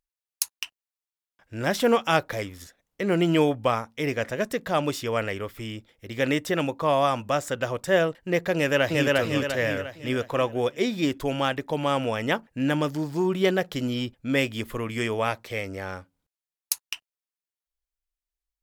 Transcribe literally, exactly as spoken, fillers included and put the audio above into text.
National Archives ino ni nyumba iri gatagati ka muciĩ wa Nairobi iriganĩtie na mũkawa wa Ambassador Hotel na Kang'ethera Hotel niwe koragwo ĩigĩtwo maandĩko ma mwanya na mathuthuria na kinyi megiĩ bũrũri ũyũ wa Kenya.